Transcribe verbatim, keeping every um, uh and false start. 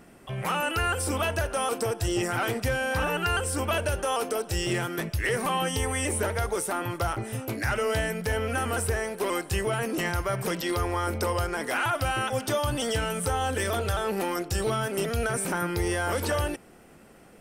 Wana subata toto di hange Wana subata toto di hame Lehoyi wisaga gusamba Nalo endem na masengo Diwani abako jiwa wanto wanagaba Ujoni nyanza leo nangu Diwani mna samuya Ujoni